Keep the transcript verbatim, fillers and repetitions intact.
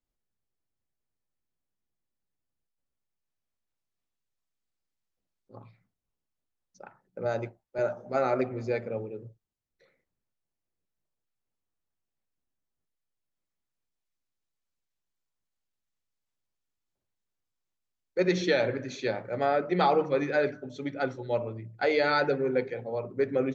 صح. صح، بان عليك، بان عليك مذاكر ابو رضا. بيت الشعر، بيت الشعر، ما دي معروفه، دي اتقالت خمسمائة ألف مره، دي اي قاعده بيقول لك الحوار ده، بيت ملوش